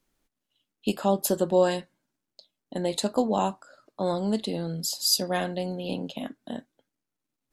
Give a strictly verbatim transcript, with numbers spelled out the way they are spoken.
he called to the boy, and they took a walk along the dunes surrounding the encampment.